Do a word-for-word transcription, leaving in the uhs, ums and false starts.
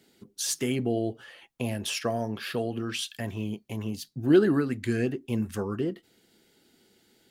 stable and strong shoulders, and he and he's really really good inverted.